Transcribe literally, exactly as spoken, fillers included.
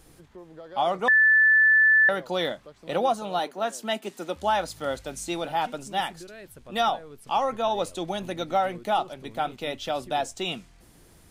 Our goal was very clear. It wasn't like, let's make it to the playoffs first and see what happens next. No, our goal was to win the Gagarin Cup and become K H L's best team.